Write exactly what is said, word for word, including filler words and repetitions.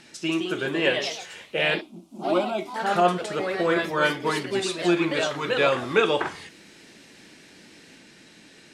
sixteenth of an inch. And when I come to the point where I'm going to be splitting this wood down the middle,